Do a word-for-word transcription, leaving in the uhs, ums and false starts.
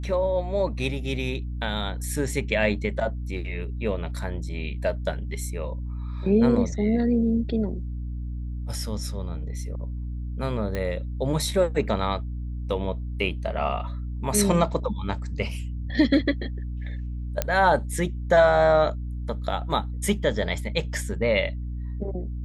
今日もギリギリあー数席空いてたっていうような感じだったんですよ。えー、なので、そんなに人気なの？あ、そうそうなんですよ。なので、面白いかなと思っていたら、まあそんうん。なこともなくて、ただ、ツイッターとか、まあツイッターじゃないですね、X で、うん。